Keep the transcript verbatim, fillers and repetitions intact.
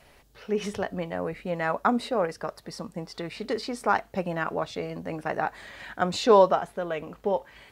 Please let me know if you know. I'm sure it's got to be something to do. She does, she's like pegging out washing and things like that. I'm sure that's the link. But